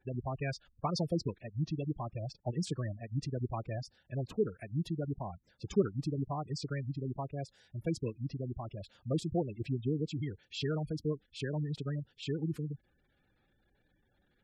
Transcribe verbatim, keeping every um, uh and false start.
W Podcast. Find us on Facebook at U T W Podcast, on Instagram at U T W Podcast, and on Twitter at U T W Pod. So Twitter, U T W Pod, Instagram, U T W Podcast, and Facebook, U T W Podcast. Most importantly, if you enjoy what you hear, share it on Facebook, share it on your Instagram, share it with your friends.